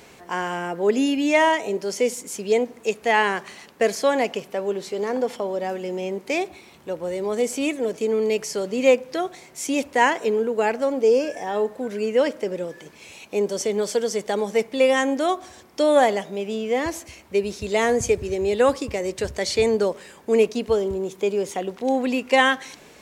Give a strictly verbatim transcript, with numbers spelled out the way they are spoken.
a Bolivia. Entonces, si bien esta persona que está evolucionando favorablemente, lo podemos decir, no tiene un nexo directo, sí está en un lugar donde ha ocurrido este brote. Entonces nosotros estamos desplegando todas las medidas de vigilancia epidemiológica, de hecho está yendo un equipo del Ministerio de Salud Pública.